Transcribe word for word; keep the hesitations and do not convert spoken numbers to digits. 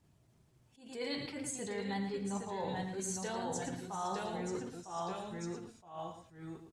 He didn't consider mending the hole. The stones could fall through.